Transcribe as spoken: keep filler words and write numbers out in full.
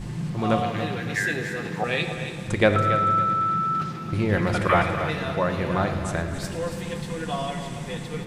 And we'll never together, together. Here, Mister Back, before I get my consent.